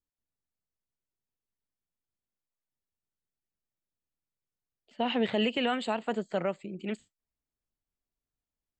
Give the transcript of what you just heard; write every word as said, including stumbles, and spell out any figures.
صح، بيخليكي اللي هو مش عارفه تتصرفي انت نفسك.